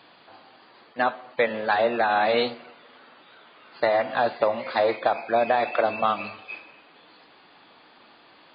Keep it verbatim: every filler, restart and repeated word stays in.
นับเป็นหลายๆแสนอสงไขยกับแล้วได้กระมัง